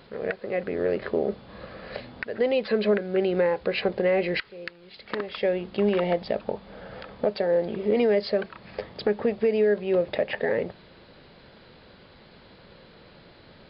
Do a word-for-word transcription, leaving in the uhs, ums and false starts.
I think that'd be really cool. But they need some sort of mini-map or something as you're skating, just to kind of show you, give you a heads up of what's around you. Anyway, so it's my quick video review of Touch Grind.